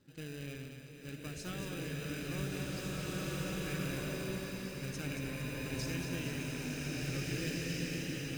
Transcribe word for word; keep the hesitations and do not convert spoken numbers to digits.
De, del pasado, de los errores, pero pensar en el presente y en lo que viene.